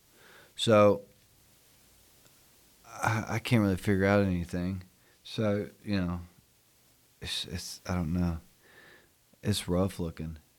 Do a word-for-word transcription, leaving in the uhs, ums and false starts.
So I, I can't really figure out anything. So, you know, it's, it's I don't know. It's rough looking.